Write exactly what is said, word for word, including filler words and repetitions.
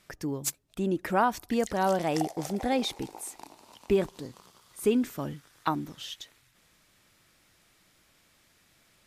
Tour. Deine Craft-Bierbrauerei auf dem Dreispitz. Birtel. Sinnvoll anders.